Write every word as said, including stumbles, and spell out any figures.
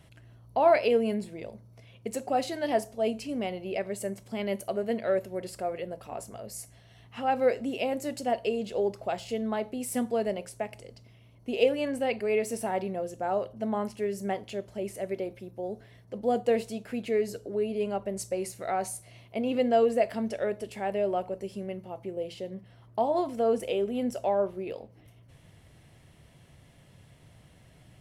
Are aliens real? It's a question that has plagued humanity ever since planets other than Earth were discovered in the cosmos. However, the answer to that age-old question might be simpler than expected. The aliens that greater society knows about, the monsters meant to replace everyday people, the bloodthirsty creatures waiting up in space for us, and even those that come to Earth to try their luck with the human population, all of those aliens are real.